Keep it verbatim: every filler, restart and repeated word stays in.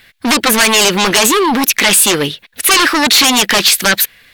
Вы позвонили в магазин «Будь красивой» в целях улучшения качества обслуживания.